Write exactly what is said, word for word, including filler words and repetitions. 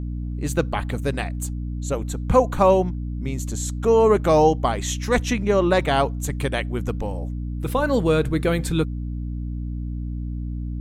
is the back of the net. So to poke home means to score a goal by stretching your leg out to connect with the ball. The final word we're going to look